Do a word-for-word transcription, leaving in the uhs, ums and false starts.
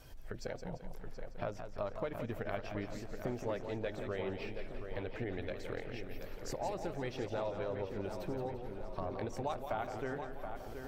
for example, has uh, quite a few different attributes, things like index range and the premium index range. So all this information is now available from this tool, um, and it's a lot faster